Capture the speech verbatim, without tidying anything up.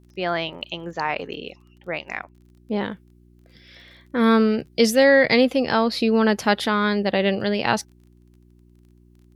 feeling anxiety right now. Yeah. Um, is there anything else you want to touch on that I didn't really ask?